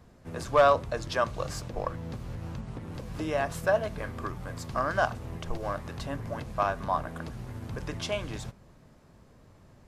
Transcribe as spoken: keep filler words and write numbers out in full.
as well as jumpless support. The aesthetic improvements are enough to warrant the ten point five moniker, but the changes